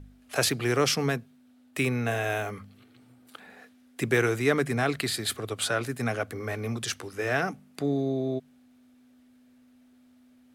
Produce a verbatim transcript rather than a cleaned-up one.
θα συμπληρώσουμε την, ε, την περιοδεία με την άλκηση της Πρωτοψάλτη, την αγαπημένη μου, τη σπουδαία, που